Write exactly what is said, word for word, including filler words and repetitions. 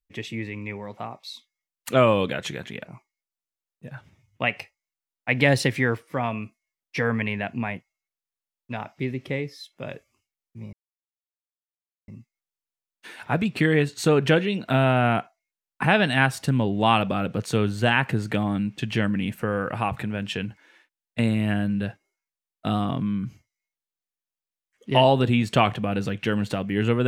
just using New World hops. Oh, gotcha, gotcha, yeah. Yeah. Like, I guess if you're from Germany, that might not be the case, but I mean, I'd be curious. So judging, uh, I haven't asked him a lot about it, but so Zach has gone to Germany for a hop convention, and um, yeah. all that he's talked about is like German style beers over there.